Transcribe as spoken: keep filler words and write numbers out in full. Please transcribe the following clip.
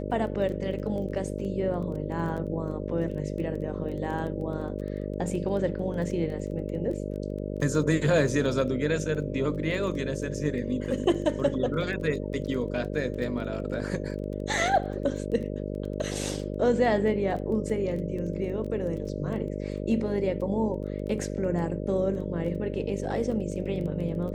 para poder tener como un castillo debajo del agua, poder respirar debajo del agua, así como ser como una sirena, ¿sí me entiendes? Eso te iba a decir, o sea, ¿tú quieres ser dios griego o quieres ser sirenita? Porque yo creo que te, te equivocaste de tema, la verdad. O sea, o sea sería, un, sería el dios griego, pero de los mares. Y podría como explorar todos los mares, porque eso, eso a mí siempre me ha llamado